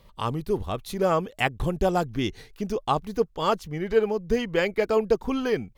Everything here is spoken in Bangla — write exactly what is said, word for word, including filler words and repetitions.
আমি তো ভাবছিলাম এক ঘন্টা লাগবে, কিন্তু আপনি তো পাঁচ মিনিটের মধ্যেই ব্যাঙ্ক অ্যাকাউন্টটা খুললেন!